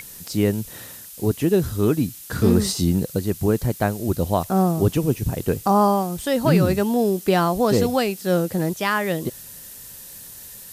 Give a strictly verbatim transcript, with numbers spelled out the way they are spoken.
间我觉得合理可行、嗯、而且不会太耽误的话、嗯、我就会去排队哦，所以会有一个目标、嗯、或者是为着可能家人